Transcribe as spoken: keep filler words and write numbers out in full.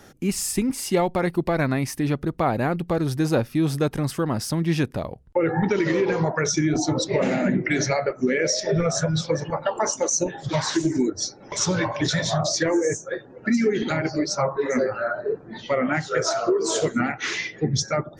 essencial para que o Paraná esteja preparado para os desafios da transformação digital. Olha, com muita alegria, né, uma parceria estamos com a empresa A W S, onde nós estamos fazendo uma capacitação dos nossos servidores. A ação da inteligência artificial é prioritária para o Estado do Paraná. O Paraná quer se posicionar como Estado